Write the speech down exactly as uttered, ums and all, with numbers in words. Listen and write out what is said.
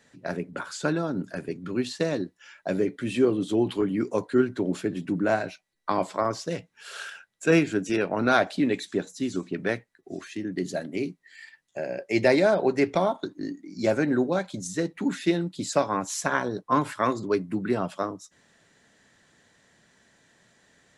avec Barcelone, avec Bruxelles, avec plusieurs autres lieux occultes où on fait du doublage en français. Tu sais, je veux dire, on a acquis une expertise au Québec au fil des années. Euh, et d'ailleurs, au départ, il y avait une loi qui disait tout film qui sort en salle en France doit être doublé en France.